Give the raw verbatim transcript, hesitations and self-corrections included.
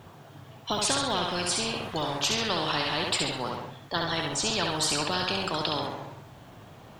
學生話佢知黃珠路係喺屯門，但係唔知有冇小巴經嗰度